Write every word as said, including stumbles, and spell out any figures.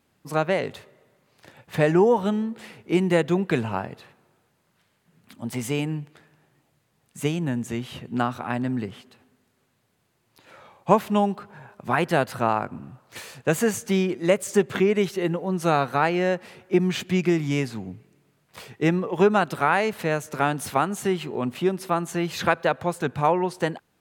unserer Welt, verloren in der Dunkelheit. Und sie sehen, sehnen sich nach einem Licht. Hoffnung weitertragen. Das ist die letzte Predigt in unserer Reihe im Spiegel Jesu. Im Römer drei, Vers dreiundzwanzig und vierundzwanzig schreibt der Apostel Paulus, denn